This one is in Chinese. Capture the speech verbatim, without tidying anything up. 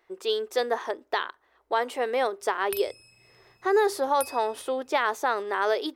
眼睛真的很大，完全没有眨眼。他那时候从书架上拿了一